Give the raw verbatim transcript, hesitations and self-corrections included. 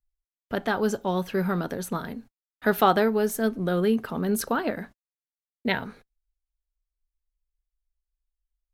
But that was all through her mother's line. Her father was a lowly common squire. Now,